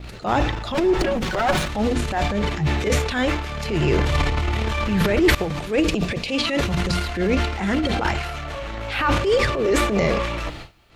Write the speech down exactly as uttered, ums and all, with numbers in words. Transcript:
God coming through God's own servant at this time to you. Be ready for great impartation of the Spirit and the life. Happy listening!